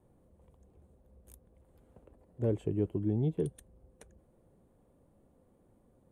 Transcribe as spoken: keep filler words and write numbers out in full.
Дальше идет удлинитель.